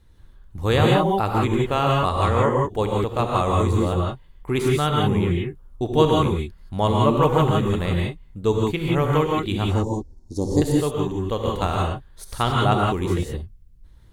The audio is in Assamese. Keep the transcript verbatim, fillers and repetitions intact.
ভৈয়ামক আগুৰি থকা পাহাৰৰ উপত্যকা পাৰ হৈ যোৱা কৃষ্ণা নৈৰ উপনৈ মল্লপ্ৰভা নৈখনে দক্ষিণ ভাৰতৰ ইতিহাসত যথেষ্ট গুৰুত্ব তথা স্থান লাভ কৰিছে।